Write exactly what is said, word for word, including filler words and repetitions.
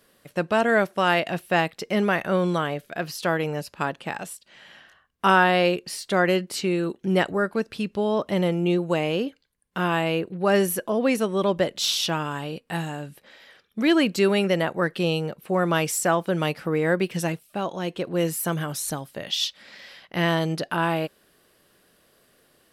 the butterfly effect in my own life of starting this podcast. I started to network with people in a new way. I was always a little bit shy of really doing the networking for myself and my career because I felt like it was somehow selfish. And I